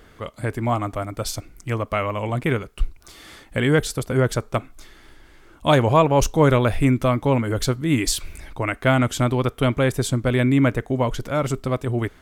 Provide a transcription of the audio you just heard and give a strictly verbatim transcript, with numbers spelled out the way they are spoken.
heti maanantaina tässä iltapäivällä ollaan kirjoitettu. Eli yhdeksästoista yhdeksättä aivohalvaus koiralle hintaan kolme yhdeksänkymmentäviisi. Konekäännöksenä tuotettujen PlayStation-pelien nimet ja kuvaukset ärsyttävät ja huvittavat.